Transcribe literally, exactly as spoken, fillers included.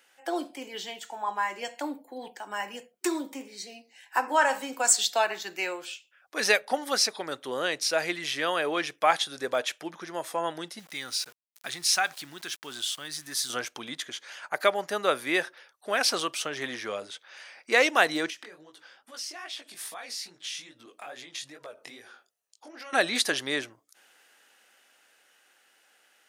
tão inteligente como a Maria, tão culta, a Maria tão inteligente. Agora vem com essa história de Deus. Pois é, como você comentou antes, a religião é hoje parte do debate público de uma forma muito intensa. A gente sabe que muitas posições e decisões políticas acabam tendo a ver com essas opções religiosas. E aí, Maria, eu te pergunto, você acha que faz sentido a gente debater, como jornalistas mesmo,